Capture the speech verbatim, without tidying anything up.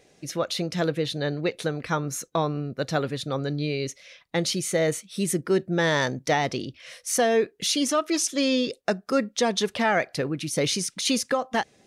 he's watching television and Whitlam comes on the television on the news and she says, he's a good man, Daddy. So she's obviously a good judge of character, would you say? She's she's got that